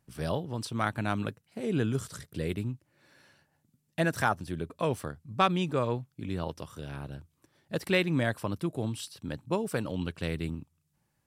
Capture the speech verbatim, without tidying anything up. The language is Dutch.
Wel, want ze maken namelijk hele luchtige kleding. En het gaat natuurlijk over Bamigo, jullie hadden het al geraden. Het kledingmerk van de toekomst met boven- en onderkleding